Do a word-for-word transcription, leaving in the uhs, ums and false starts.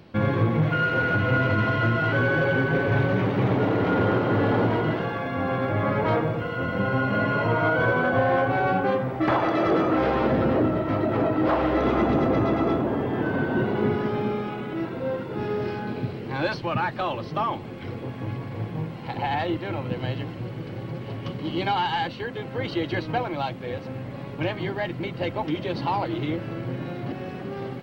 What I call a stone. How you doing over there, Major? You know, I, I sure do appreciate your spelling me like this. Whenever you're ready for me to take over, you just holler, you hear?